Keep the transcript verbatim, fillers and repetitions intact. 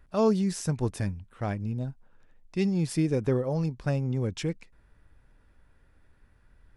"Oh, you simpleton!" cried Nina. "Didn't you see that they were only playing you a trick?"